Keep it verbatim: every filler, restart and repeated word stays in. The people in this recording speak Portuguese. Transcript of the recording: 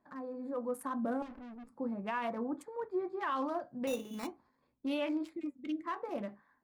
Aí ele jogou sabão, escorregar, era o último dia de aula dele, né? E aí a gente fez brincadeira.